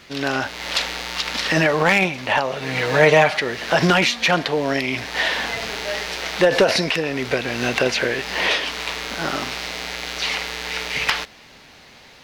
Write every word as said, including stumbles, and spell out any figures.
And, uh, and it rained, hallelujah, right after it. A nice gentle rain. That doesn't get any better than that, that's right. Um,